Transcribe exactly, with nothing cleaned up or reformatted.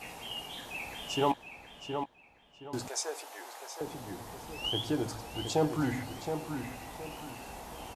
Silence. Silence. Silence. De se casser la figure. De se casser la figure. Trépied ne, ne tient plus. Ne tient plus.